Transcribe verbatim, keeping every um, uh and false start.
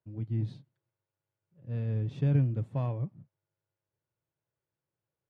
which is uh, sharing the power